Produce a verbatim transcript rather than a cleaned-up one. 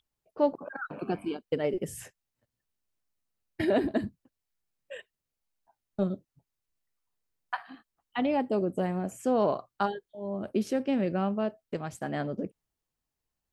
高校から部活やってないです。うん、ありがとうございます。そう、あの、一生懸命頑張ってましたね、あの時。